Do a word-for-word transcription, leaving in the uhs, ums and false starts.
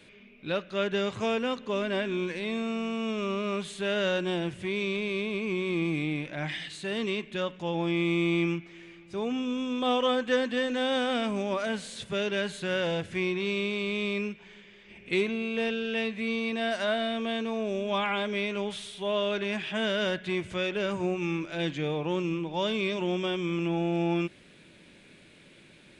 لقد خلقنا الإنسان في أحسن تقويم ثم رددناه أسفل سافلين إلا الذين آمنوا وعملوا الصالحات فلهم أجر غير ممنون.